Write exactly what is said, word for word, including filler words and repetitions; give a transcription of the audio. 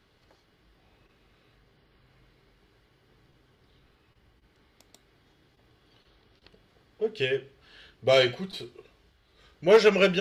Ok. Bah écoute, moi j'aimerais bien